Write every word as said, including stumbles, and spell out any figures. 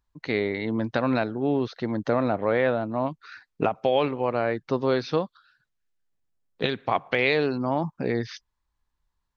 que inventaron la luz, que inventaron la rueda, ¿no? La pólvora y todo eso, el papel, ¿no?